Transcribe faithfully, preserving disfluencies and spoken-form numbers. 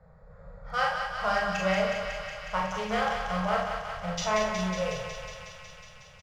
Hak Han Duen, Fatina Ahmad, and Chai Yee-wei.